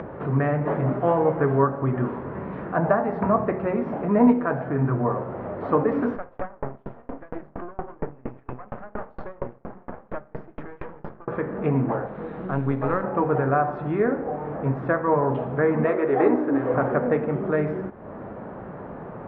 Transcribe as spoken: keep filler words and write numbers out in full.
to men in all of the work we do. And that is not the case in any country in the world. So this is a challenge that is global in nature. One cannot say that the situation is perfect anywhere. And we've learned over the last year in several very negative incidents that have taken place